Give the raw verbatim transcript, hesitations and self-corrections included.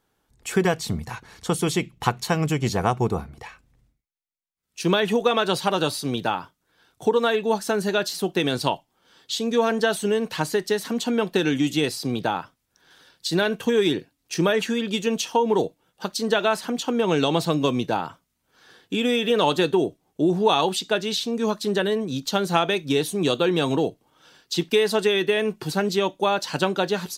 최다치입니다. 첫 소식 박창주 기자가 보도합니다. 주말 효과마저 사라졌습니다. 코로나십구 확산세가 지속되면서 신규 환자 수는 닷새째 삼천 명대를 유지했습니다. 지난 토요일 주말 휴일 기준 처음으로 확진자가 삼천 명을 넘어선 겁니다. 일요일인 어제도 오후 아홉 시까지 신규 확진자는 이천사백육십팔 명으로 집계에서 제외된 부산 지역과 자정까지 합